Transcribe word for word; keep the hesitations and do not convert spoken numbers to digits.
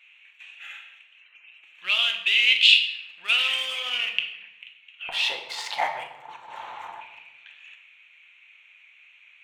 Run, bitch! Run! Oh shit, you scared me.